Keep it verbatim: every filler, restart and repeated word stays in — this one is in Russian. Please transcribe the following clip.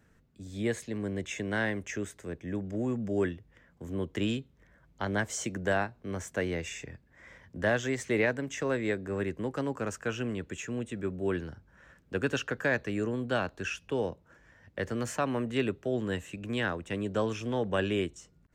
Если мы начинаем чувствовать любую боль внутри, она всегда настоящая. Даже если рядом человек говорит: ну-ка, ну-ка, расскажи мне, почему тебе больно? Так это ж какая-то ерунда, ты что? Это на самом деле полная фигня, у тебя не должно болеть.